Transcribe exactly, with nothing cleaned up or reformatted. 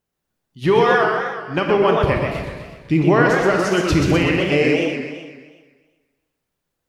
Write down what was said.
Your number one pick, the worst wrestler to win a